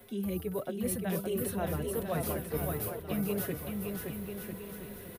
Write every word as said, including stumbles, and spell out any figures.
की है कि वो अगले सदारती इंतखाबात को बॉयकॉट करें। Indian cricket Indian cricket